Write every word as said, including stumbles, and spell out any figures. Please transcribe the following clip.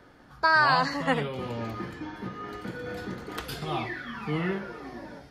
따. 하나, 둘.